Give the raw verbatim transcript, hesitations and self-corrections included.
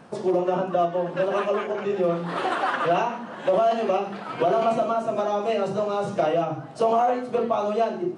Kulang na handa ko. Nakakalungkot din yun. Yeah? Kaya nyo ba? Walang masama sa marami as long as kaya. So ang R H Bell, paano yan?